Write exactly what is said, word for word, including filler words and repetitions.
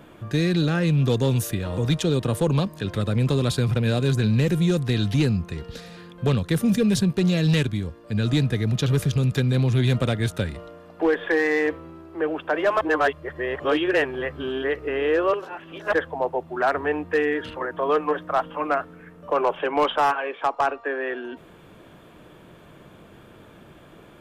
de la endodoncia, o dicho de otra forma, el tratamiento de las enfermedades del nervio del diente. Bueno, ¿qué función desempeña el nervio en el diente, que muchas veces no entendemos muy bien para qué está ahí? Pues eh, me gustaría más de Doigren, es como popularmente, sobre todo en nuestra zona, conocemos a esa parte del